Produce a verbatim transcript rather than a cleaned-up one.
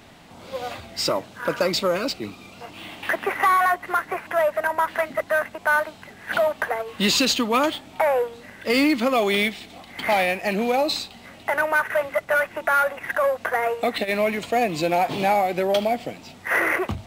So, but thanks for asking. Could you say hello to my sister Eve and all my friends at Birthday Barley School, please? Your sister what? Eve. Eve? Hello, Eve. Hi, and, and who else? And all my friends at Dorothy Barley School, please. Okay, and all your friends, and I, now they're all my friends.